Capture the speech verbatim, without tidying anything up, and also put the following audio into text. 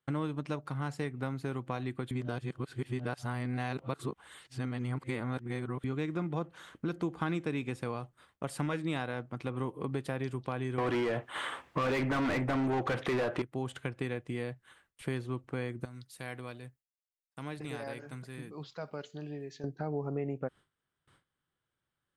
मनोज मतलब कहाँ से एकदम से रूपाली को विदा विदा साइन नैल बक्सो से मैंने हम के अमर के रोकियो के एकदम बहुत मतलब तूफानी तरीके से हुआ और समझ नहीं आ रहा है मतलब रो, बेचारी रूपाली रो रही है और एकदम एकदम वो करती जाती है, पोस्ट करती रहती है फेसबुक पे एकदम सैड वाले, समझ नहीं आ रहा है यार, एकदम से। उसका पर्सनल रिलेशन था वो हमें नहीं पता।